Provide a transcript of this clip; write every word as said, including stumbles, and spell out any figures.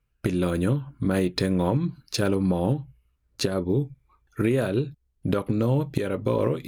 pi lonyo ma ite ngom calo moo, jabu, rial, dok nongo pyera aboro